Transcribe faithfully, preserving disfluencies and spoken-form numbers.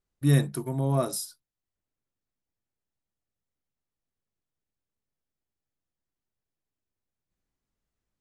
Bien, ¿tú cómo vas?